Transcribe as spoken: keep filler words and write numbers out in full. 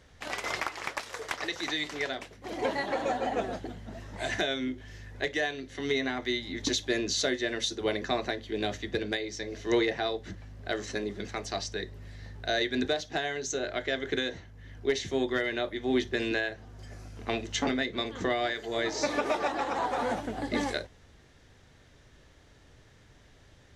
And if you do, you can get out. um, again, from me and Abby, you've just been so generous at the wedding. Can't thank you enough. You've been amazing for all your help, everything. You've been fantastic. Uh, you've been the best parents that I ever could have wished for growing up. You've always been there. I'm trying to make Mum cry, otherwise...